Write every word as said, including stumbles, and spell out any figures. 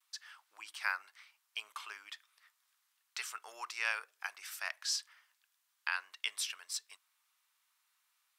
we can include different audio and effects and instruments in